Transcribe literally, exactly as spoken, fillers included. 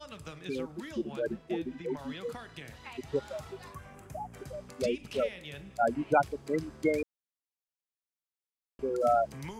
One of them is a real one in the Mario Kart game. Deep Canyon. Uh, you got the mini game. Uh,